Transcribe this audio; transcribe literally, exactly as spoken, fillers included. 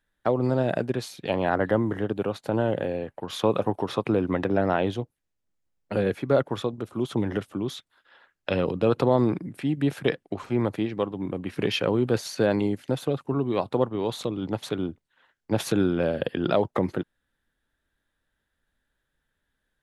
احاول ان انا ادرس يعني على جنب غير دراستي انا، آه، كورسات، اخد كورسات للمجال اللي انا عايزه. آه، في بقى كورسات بفلوس ومن غير فلوس. آه، وده طبعا في بيفرق وفي ما فيش برضو، ما بيفرقش قوي، بس يعني في نفس الوقت كله بيعتبر بيوصل لنفس ال نفس الاوتكم في